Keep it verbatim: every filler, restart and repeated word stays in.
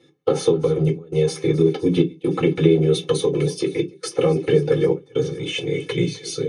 Особое внимание следует уделить укреплению способности этих стран преодолевать различные кризисы.